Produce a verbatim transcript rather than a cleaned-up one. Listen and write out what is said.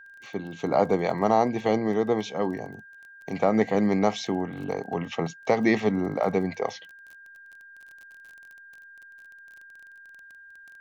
في ال... في الأدبي. أما أنا عندي في علم الرياضة مش قوي يعني. أنت عندك علم النفس وال... والفلسفة، بتاخدي إيه في الأدب أنت أصلا؟